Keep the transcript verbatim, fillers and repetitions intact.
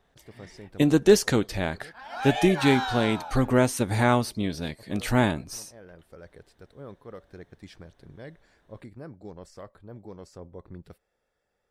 In the discotheque, the D J played progressive house music and trance. Ellenfeleket, tehát olyan karaktereket ismertünk meg, akik nem gonoszak, nem gonoszabbak, mint a